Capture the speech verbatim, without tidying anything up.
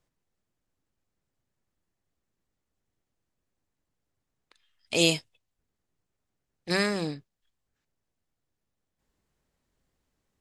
ايه. امم.